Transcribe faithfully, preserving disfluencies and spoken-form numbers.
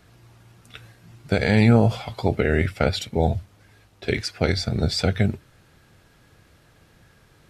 The annual Huckleberry Festival takes place on the second